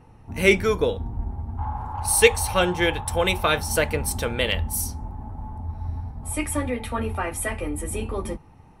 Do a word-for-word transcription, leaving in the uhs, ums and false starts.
Hey Google, six hundred twenty-five seconds to minutes. six hundred twenty-five seconds is equal to